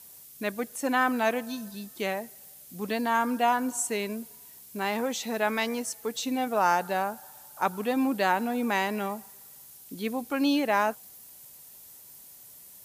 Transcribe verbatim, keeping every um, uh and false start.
Neboť se nám narodí dítě, bude nám dán syn, na jehož rameni spočine vláda a bude mu dáno jméno Divuplný rád,